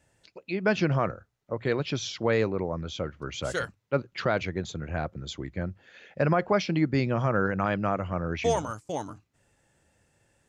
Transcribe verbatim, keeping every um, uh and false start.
You mentioned Hunter. Okay, let's just sway a little on the subject for a second. Sure. Another tragic incident happened this weekend. And my question to you, being a hunter, and I am not a hunter, as you former, know, former.